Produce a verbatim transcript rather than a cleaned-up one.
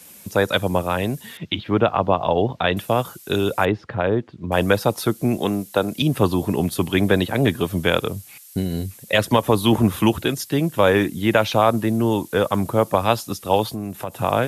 da jetzt einfach mal rein. Ich würde aber auch einfach, äh, eiskalt mein Messer zücken und dann ihn versuchen umzubringen, wenn ich angegriffen werde. Mhm. Erstmal versuchen Fluchtinstinkt, weil jeder Schaden, den du äh, am Körper hast, ist draußen fatal.